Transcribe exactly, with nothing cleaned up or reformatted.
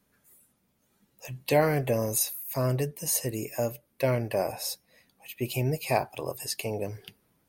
The Durndards founded the city of Durndas, which became the capital of his kingdom.